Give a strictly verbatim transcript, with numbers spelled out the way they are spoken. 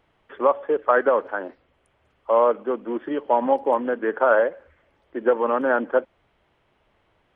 इस वक्त से फायदा उठाएं। और जो दूसरी कौमों को हमने देखा है कि जब उन्होंने अनथक